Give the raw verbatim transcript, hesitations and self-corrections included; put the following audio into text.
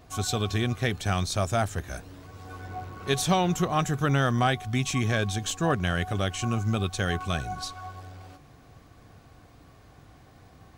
facility in Cape Town, South Africa. It's home to entrepreneur Mike Beachyhead's extraordinary collection of military planes.